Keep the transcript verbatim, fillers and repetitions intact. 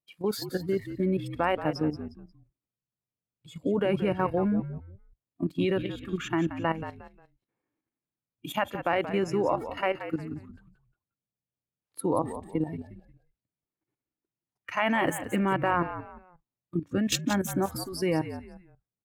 Ich wusste, es hilft mir nicht weiter so. Ich ruder hier herum und jede Richtung scheint gleich. Ich hatte bei dir so oft Halt gesucht. Zu oft vielleicht. Keiner ist immer da und wünscht man es noch so sehr.